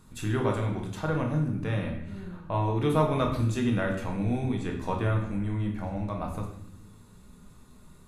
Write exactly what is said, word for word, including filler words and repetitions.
진료 과정을 모두 촬영을 했는데 음. 어, 의료사고나 분직이 날 경우 이제 거대한 공룡이 병원과 맞서